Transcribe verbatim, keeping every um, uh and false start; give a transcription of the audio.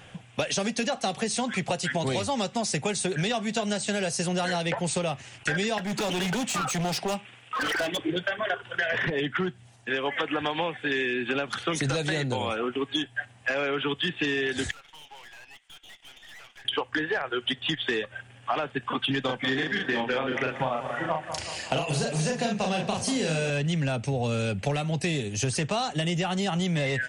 Bah, j'ai envie de te dire, t'es impressionnant depuis pratiquement trois oui. ans maintenant. C'est quoi le meilleur buteur de national la saison dernière avec Consola? T'es meilleur buteur de Ligue deux, tu, tu manges quoi? Notamment, notamment la première. Écoute, les repas de la maman, c'est, j'ai l'impression que c'est de la viande. Bon, aujourd'hui, euh, aujourd'hui, c'est le classement. Bon, il est anecdotique, même si ça me fait toujours plaisir. L'objectif, c'est, voilà, c'est de continuer d'empiler les buts et on verra le classement. Alors, vous êtes quand même pas mal parti, euh, Nîmes, là, pour, euh, pour la montée. Je sais pas, l'année dernière, Nîmes